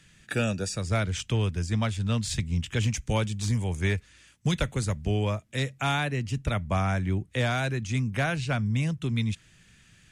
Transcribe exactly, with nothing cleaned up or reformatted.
essas áreas todas, imaginando o seguinte, que a gente pode desenvolver muita coisa boa, é a área de trabalho, é a área de engajamento ministerial.